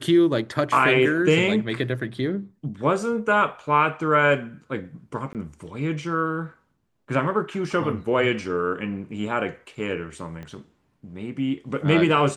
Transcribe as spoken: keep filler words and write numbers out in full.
cue, like touch fingers and like make a different cue? Wasn't that plot thread like brought up in Voyager? Because I remember Q showed up in Voyager and he had a kid or something. So maybe, but maybe uh, that was